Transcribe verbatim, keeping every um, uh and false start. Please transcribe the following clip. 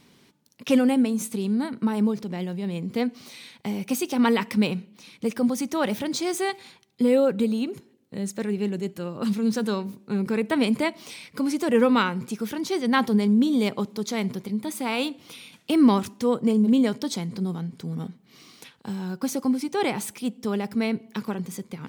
che non è mainstream, ma è molto bello ovviamente, eh, che si chiama L'Acmé, del compositore francese Léo Delibes, eh, spero di averlo detto, pronunciato eh, correttamente, compositore romantico francese nato nel milleottocentotrentasei e morto nel milleottocentonovantuno. Uh, questo compositore ha scritto L'Acmé a quarantasette